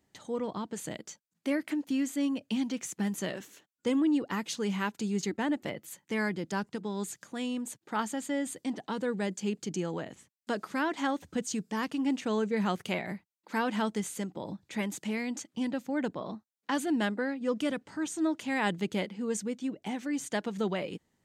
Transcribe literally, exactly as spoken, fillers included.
total opposite. They're confusing and expensive. Then when you actually have to use your benefits, there are deductibles, claims, processes, and other red tape to deal with. But CrowdHealth puts you back in control of your healthcare. CrowdHealth is simple, transparent, and affordable. As a member, you'll get a personal care advocate who is with you every step of the way.